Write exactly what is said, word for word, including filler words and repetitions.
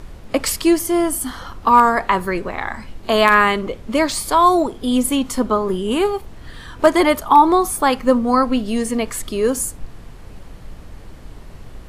Excuses are everywhere, and they're so easy to believe, but then it's almost like the more we use an excuse,